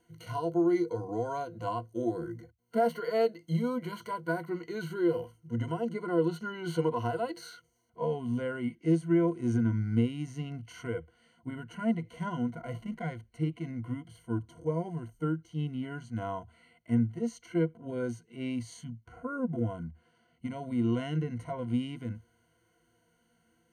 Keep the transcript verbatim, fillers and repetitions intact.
calvary aurora dot org. Pastor Ed, you just got back from Israel. Would you mind giving our listeners some of the highlights? Oh, Larry, Israel is an amazing trip. We were trying to count. I think I've taken groups for twelve or thirteen years now, and this trip was a superb one. You know, we land in Tel Aviv, and